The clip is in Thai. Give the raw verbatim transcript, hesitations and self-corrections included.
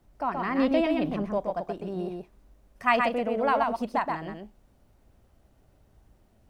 ก่อนหน้านี้ก็ยังเห็นทำตัวปกติดีใครจะไปรู้เราเราคิดแบบนั้น